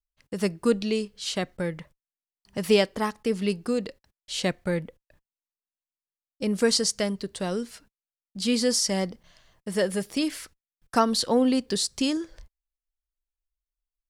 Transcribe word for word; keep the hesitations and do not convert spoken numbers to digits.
the goodly shepherd, the attractively good shepherd. In verses ten to twelve, Jesus said that the thief comes only to steal,